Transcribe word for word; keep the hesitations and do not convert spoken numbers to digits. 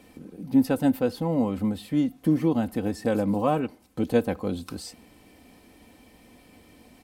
D'une certaine façon, je me suis toujours intéressé à la morale, peut-être à cause de